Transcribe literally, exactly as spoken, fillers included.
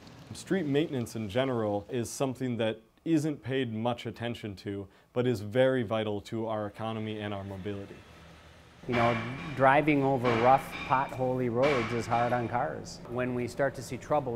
Street maintenance in general is something that isn't paid much attention to, but is very vital to our economy and our mobility. You know, driving over rough, potholy roads is hard on cars. When we start to see trouble